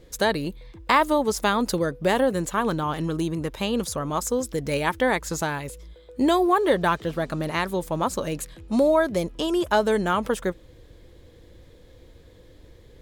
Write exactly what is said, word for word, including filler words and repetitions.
study, Advil was found to work better than Tylenol in relieving the pain of sore muscles the day after exercise. No wonder doctors recommend Advil for muscle aches more than any other non-prescription